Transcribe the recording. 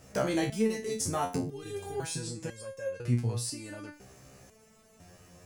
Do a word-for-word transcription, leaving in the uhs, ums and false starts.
I mean, I get it. It's not the wooded courses and things like that that people see in other